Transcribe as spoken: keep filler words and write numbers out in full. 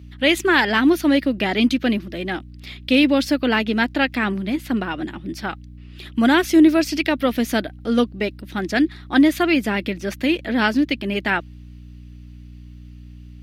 र यसमा लामो समयको ग्यारेन्टी पनि हुँदैन। केही वर्षको लागि मात्र काम हुने सम्भावना हुन्छ। मोनास युनिभर्सिटीका प्रोफेसर लुकबेक भन्छन्, अन्य सबै जागिर जस्तै राजनीतिक नेता